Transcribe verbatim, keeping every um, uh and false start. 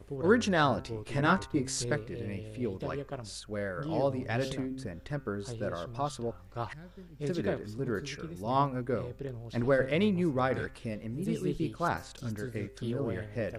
Originality cannot be expected in a field like this, where all the attitudes and tempers that are possible have been exhibited in literature long ago, and where any new writer can immediately be classed under a familiar head.